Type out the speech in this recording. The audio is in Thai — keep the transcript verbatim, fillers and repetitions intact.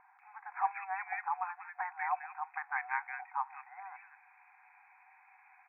มันจะทำยังไงผมทำอะไรไม่เป็นแล้วผมทำเป็นแต่งานที่ผมทำอยู่นี่